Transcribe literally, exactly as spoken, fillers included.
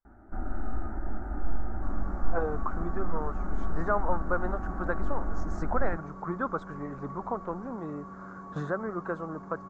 Euh, Cluedo, non. je- je- déjà, en- bah, maintenant que tu me poses la question, c'est c'est quoi les règles du Cluedo? Parce que je l'ai je l'ai beaucoup entendu, mais j'ai jamais eu l'occasion de le pratiquer.